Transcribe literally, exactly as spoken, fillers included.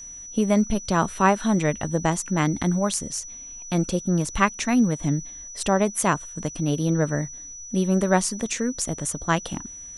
He then picked out five hundred of the best men and horses, and taking his pack train with him, started south for the Canadian River, leaving the rest of the troops at the supply camp.